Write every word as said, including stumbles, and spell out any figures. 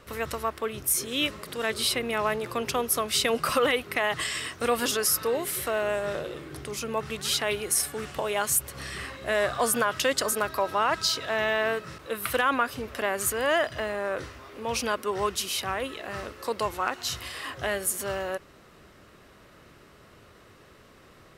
Powiatowa Policji, która dzisiaj miała niekończącą się kolejkę rowerzystów, którzy mogli dzisiaj swój pojazd oznaczyć, oznakować. W ramach imprezy można było dzisiaj kodować z